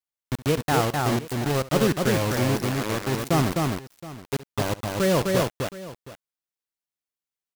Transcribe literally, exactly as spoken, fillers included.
get out and explore other trails in the local summit. It's called Trail Quest.